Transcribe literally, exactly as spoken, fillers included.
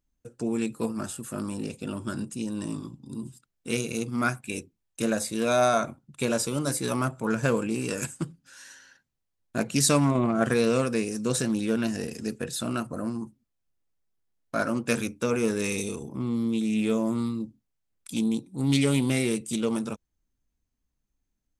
públicos más sus familias que los mantienen. Es, es más que, que la ciudad, que la segunda ciudad más poblada de Bolivia. Aquí somos alrededor de doce millones de, de personas para un, para un territorio de un millón, quini- un millón y medio de kilómetros.